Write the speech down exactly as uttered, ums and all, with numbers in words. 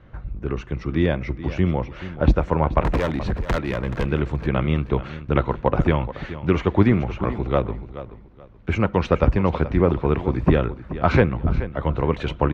de los que en su día nos opusimos a esta forma parcial y sectaria de entender el funcionamiento de la corporación, de los que acudimos al juzgado. Es una constatación objetiva del Poder Judicial, ajeno a controversias políticas.